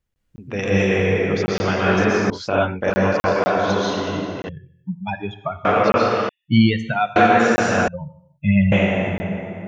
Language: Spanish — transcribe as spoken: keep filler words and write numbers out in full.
de los animales, me gustan perros, gatos y varios pájaros. Y estaba pensando en